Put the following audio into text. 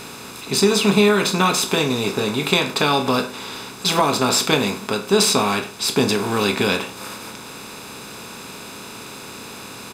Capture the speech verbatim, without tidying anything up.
You see this one here? It's not spinning anything. You can't tell, but this rod's not spinning. But this side spins it really good.